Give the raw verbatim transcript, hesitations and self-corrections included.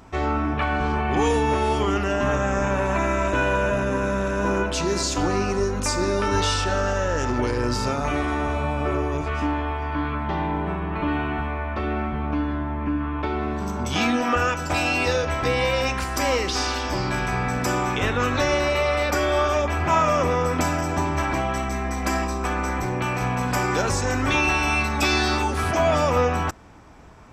Oh, and I'm just waiting till the shine wears off. You might be a big fish in a little pond. Doesn't mean